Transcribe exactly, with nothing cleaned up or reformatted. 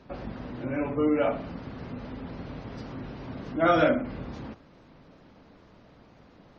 and it'll boot up. Now then,